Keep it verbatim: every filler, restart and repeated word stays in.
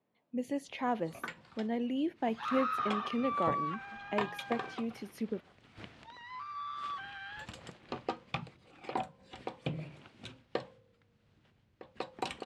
Missus Travis, when I leave my kids in kindergarten, I expect you to supervise.